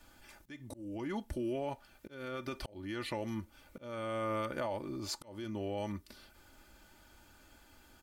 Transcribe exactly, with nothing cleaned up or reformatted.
Det går jo på eh, detaljer som, eh, ja, skal vi nå